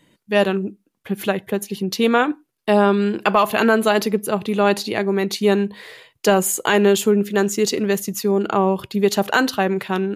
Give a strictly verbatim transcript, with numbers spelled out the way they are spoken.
wäre dann p- vielleicht plötzlich ein Thema. Ähm, aber auf der anderen Seite gibt es auch die Leute, die argumentieren, dass eine schuldenfinanzierte Investition auch die Wirtschaft antreiben kann